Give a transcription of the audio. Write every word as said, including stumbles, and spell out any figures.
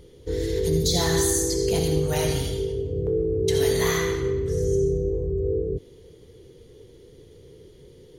and just getting ready to relax.